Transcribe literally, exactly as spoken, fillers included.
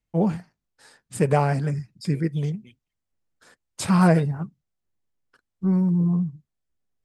โอ้ยเสียดายเลยชีวิตนี้ใช่ครับอืม